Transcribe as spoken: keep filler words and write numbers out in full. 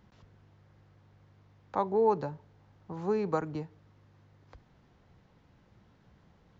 погода в выборге